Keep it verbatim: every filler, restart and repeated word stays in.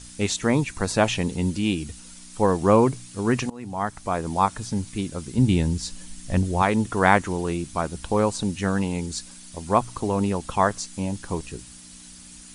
A strange procession indeed, for a road originally marked by the moccasined feet of Indians and widened gradually by the toilsome journeyings of rough colonial carts and coaches.